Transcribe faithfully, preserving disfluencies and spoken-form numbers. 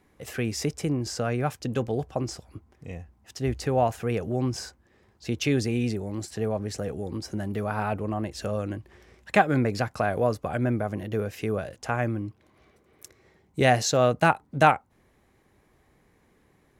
three sittings, so you have to double up on some. Yeah. You have to do two or three at once. So you choose the easy ones to do obviously at once and then do a hard one on its own. And I can't remember exactly how it was, but I remember having to do a few at a time. And yeah, so that that